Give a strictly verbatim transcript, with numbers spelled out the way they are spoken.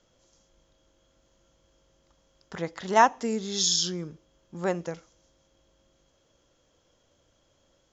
проклятый режим в enter